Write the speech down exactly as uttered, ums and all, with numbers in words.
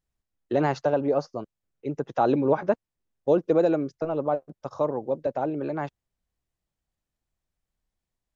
اللي انا هشتغل بيه اصلا انت بتتعلمه لوحدك. فقلت بدل ما استنى لبعد التخرج وابدا اتعلم اللي انا